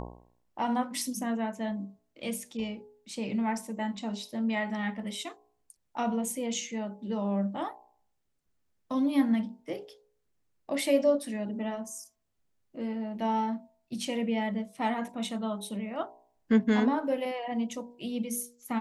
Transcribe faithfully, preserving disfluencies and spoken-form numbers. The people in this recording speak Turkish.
Anlatmıştım sana zaten, eski şey üniversiteden çalıştığım bir yerden arkadaşım. Ablası yaşıyordu orada. Onun yanına gittik. O şeyde oturuyordu biraz. Ee, daha içeri bir yerde. Ferhat Paşa'da oturuyor. Hı hı. Ama böyle hani çok iyi bir